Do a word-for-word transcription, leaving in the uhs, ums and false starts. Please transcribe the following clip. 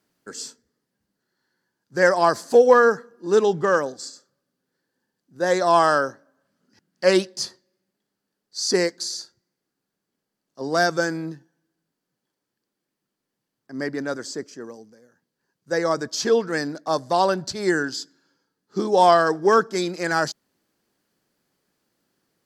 There are four little girls. They are eight, six, eleven, and maybe another six-year-old there. They are the children of volunteers who are working in our